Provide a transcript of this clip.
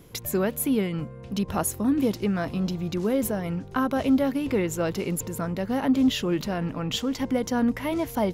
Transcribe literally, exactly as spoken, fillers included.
zu erzielen. Die Passform wird immer individuell sein, aber in der Regel sollte insbesondere an den Schultern und Schulterblättern keine Falten